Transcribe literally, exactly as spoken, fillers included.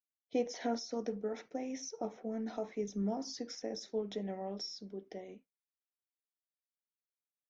It's also the birthplace of one of his most successful generals, Subutai.